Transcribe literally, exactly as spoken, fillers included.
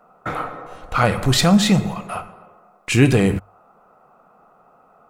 他也不相信我了，只得